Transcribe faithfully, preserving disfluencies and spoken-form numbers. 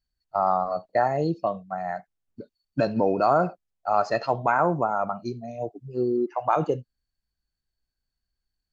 Ờ, cái phần mà đền bù đó ờ, sẽ thông báo và bằng email cũng như thông báo trên